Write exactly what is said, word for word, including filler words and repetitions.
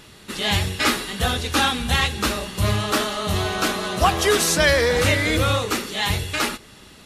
Jack, and don't you come back no more. What you say? Hit the road, Jack.